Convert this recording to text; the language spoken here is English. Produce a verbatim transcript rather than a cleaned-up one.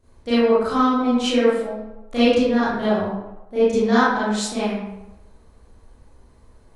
They were calm and cheerful. They did not know. They did not understand.